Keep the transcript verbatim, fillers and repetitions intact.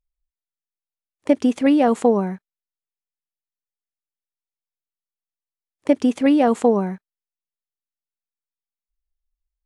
fifty-three oh four. fifty-three oh four.